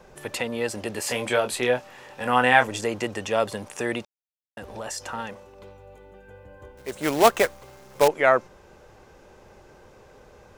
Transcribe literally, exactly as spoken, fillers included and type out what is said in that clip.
for ten years and did the same jobs here, and on average they did the jobs in thirty percent less time. If you look at boatyard